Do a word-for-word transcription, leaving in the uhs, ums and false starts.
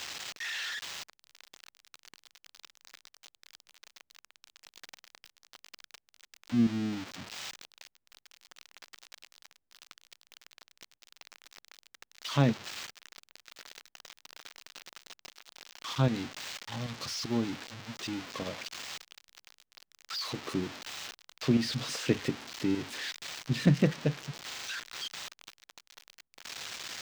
うんうん。はい。はい。なんかすごい、なんていうか、すごく研ぎ澄まされてて